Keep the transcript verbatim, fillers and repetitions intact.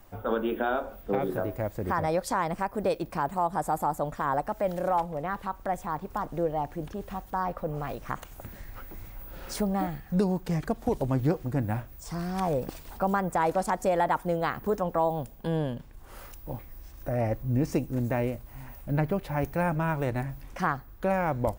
สวัสดีครับสวัสดีครับค่ะนายกชายนะคะคุณเดชอิทขาทองค่ะสสสงขลาแล้วก็เป็นรองหัวหน้าพรรคประชาธิปัตย์ดูแลพื้นที่ภาคใต้คนใหม่ค่ะช่วงหน้าดูแกก็พูดออกมาเยอะเหมือนกันนะใช่ก็มั่นใจก็ชัดเจนระดับหนึ่งอ่ะพูดตรงๆอืมแต่เหนือสิ่งอื่นใดนายกชายกล้ามากเลยนะค่ะกล้าบอก